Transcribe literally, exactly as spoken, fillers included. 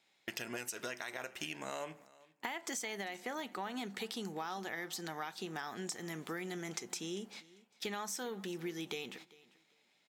Every ten minutes, I'd be like, I gotta pee, Mom. I have to say that I feel like going and picking wild herbs in the Rocky Mountains and then brewing them into tea can also be really dangerous.